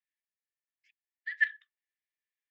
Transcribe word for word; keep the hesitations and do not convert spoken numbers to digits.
น่าจะ